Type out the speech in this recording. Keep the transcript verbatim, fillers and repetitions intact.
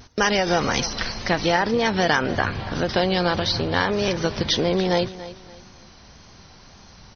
Maria Domańska. Kawiarnia Weranda, wypełniona roślinami egzotycznymi.